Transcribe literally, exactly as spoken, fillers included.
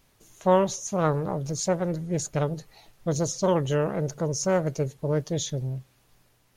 Fourth son of the seventh Viscount, was a soldier and Conservative politician.